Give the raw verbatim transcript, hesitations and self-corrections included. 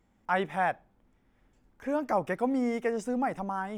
iPad เครื่องเก่าแกก็มีแกจะซื้อใหม่ทำไม